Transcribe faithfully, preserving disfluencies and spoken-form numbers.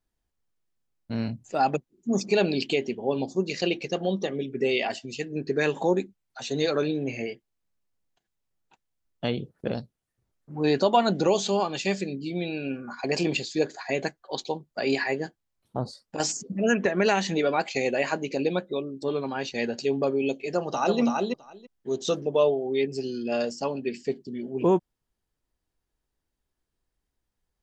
امم. فبس مشكله من الكاتب، هو المفروض يخلي الكتاب ممتع من البدايه عشان يشد انتباه القارئ عشان يقرا ليه النهايه. ايوه فعلا. وطبعا الدراسه انا شايف ان دي من الحاجات اللي مش هتفيدك في حياتك اصلا في اي حاجه، حصل. بس انت لازم تعملها عشان يبقى معاك شهاده. اي حد يكلمك يقول تقول له انا معايا شهاده، تلاقيهم بقى بيقول لك ايه ده متعلم، ويتصدموا بقى وينزل ساوند افكت بيقول.